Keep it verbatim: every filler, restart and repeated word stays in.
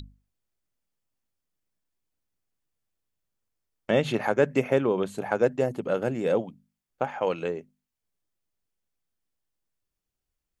ماشي، الحاجات دي حلوة بس الحاجات دي هتبقى غالية قوي، صح ولا ايه؟